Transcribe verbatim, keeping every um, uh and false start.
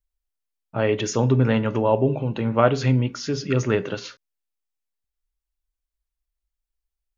A edição do milênio do álbum contém vários remixes e as letras.